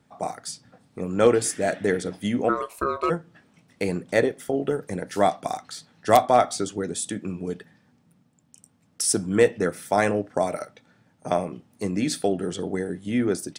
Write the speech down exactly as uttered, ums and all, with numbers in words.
Dropbox. You'll notice that there's a view only folder, an edit folder, and a Dropbox. Dropbox is where the student would submit their final product. Um, and these folders are where you as the